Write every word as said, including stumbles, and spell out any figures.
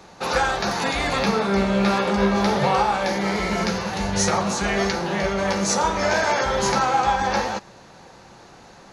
Some say to live in some